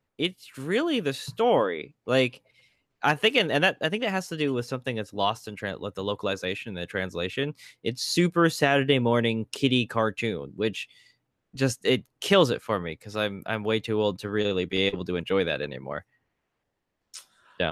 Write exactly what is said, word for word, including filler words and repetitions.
It's really the story. Like, I think and, and that I think that has to do with something that's lost in tra- like the localization and the translation. It's super Saturday morning kiddie cartoon, which just it kills it for me because I'm I'm way too old to really be able to enjoy that anymore. Yeah.